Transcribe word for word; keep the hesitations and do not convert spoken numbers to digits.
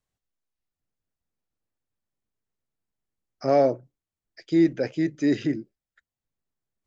اه، اكيد اكيد تقيل.